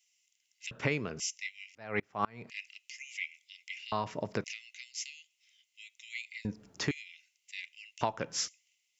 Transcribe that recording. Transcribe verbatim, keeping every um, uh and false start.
The payments they were verifying and approving on behalf of the town council were going into their own pockets.